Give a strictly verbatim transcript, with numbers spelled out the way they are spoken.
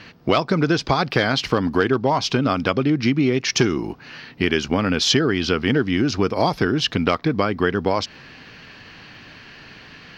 Welcome to this podcast from Greater Boston on W G B H two. It is one in a series of interviews with authors conducted by Greater Boston.